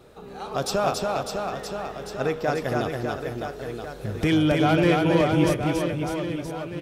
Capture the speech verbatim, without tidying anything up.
अच्छा अच्छा अच्छा अच्छा अरे क्या कहना, दिल लगाने को